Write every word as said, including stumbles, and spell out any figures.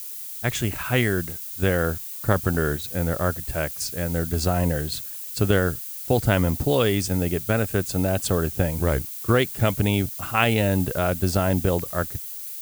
actually hired their carpenters and their architects and their designers. So they're full-time employees and they get benefits and that sort of thing. Right. Great company, high-end uh, design build archi-